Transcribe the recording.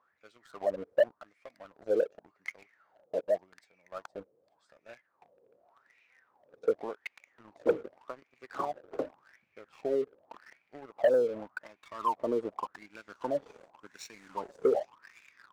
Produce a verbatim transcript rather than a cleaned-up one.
There's also one in the front, and the front one is electrical control, or auto internal lighting. What's that there? Let's take a look into the front of the car. There's all, all the panels and uh, cargo panels have got the leather finish with the same white strip.